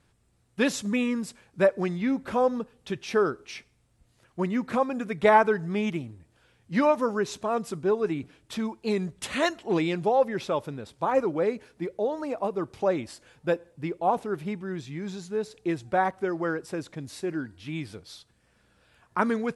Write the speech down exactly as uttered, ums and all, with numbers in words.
This means that when you come to church, when you come into the gathered meeting, you have a responsibility to intently involve yourself in this. By the way, the only other place that the author of Hebrews uses this is back there where it says, consider Jesus. I mean, with